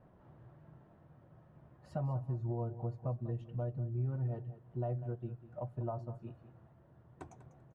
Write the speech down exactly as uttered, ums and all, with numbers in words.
Some of his work was published by the Muirhead Library of Philosophy.